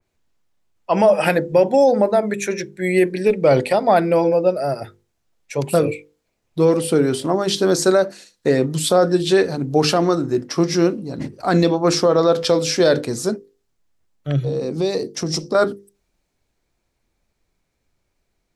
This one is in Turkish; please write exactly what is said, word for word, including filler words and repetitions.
Ama hani baba olmadan bir çocuk büyüyebilir belki ama anne olmadan aa, çok zor. Tabii. Doğru söylüyorsun ama işte mesela e, bu sadece hani boşanma da değil. Çocuğun yani anne baba şu aralar çalışıyor herkesin. Hı hı. E, ve çocuklar